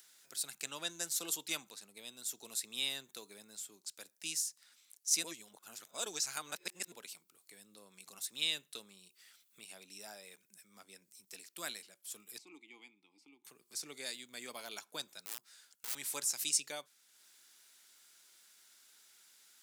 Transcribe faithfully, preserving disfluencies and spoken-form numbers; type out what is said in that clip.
personas que no venden solo su tiempo, sino que venden su conocimiento, que venden su expertise. Siendo yo un por ejemplo, que vendo mi conocimiento, mi, mis habilidades más bien intelectuales. Eso es lo que yo vendo, eso es lo, eso es lo que me ayuda a pagar las cuentas, ¿no? No mi fuerza física.